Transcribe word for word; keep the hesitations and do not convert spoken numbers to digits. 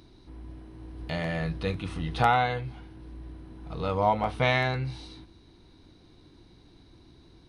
And thank you for your time. I love all my fans.